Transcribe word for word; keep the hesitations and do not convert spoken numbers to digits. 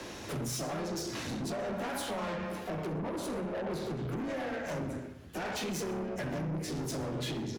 concise. So that's why at the most of it always put Gruyere and that cheese in, and then mix it with some other cheese.